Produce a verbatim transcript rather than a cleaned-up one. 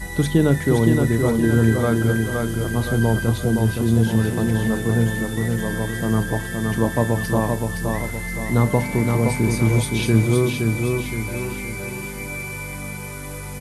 Tout ce qui est naturel au niveau des vagues, les vagues, la façon dont elles sont dessinées sur les peintures japonaises, tu vas voir ça n'importe, tu vas pas voir ça n'importe où, c'est juste chez eux, chez eux, chez eux.